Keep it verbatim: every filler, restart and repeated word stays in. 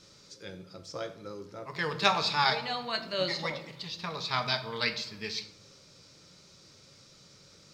And I'm citing those. Not okay, well, tell us how. We know what those. Okay, wait, just tell us how that relates to this